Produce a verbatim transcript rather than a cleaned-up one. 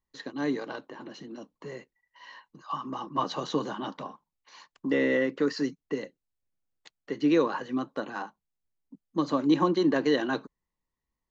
しかないよなって話になって、あまあまあそうそうだなと。で教室行ってで授業が始まったらもうその日本人だけじゃなく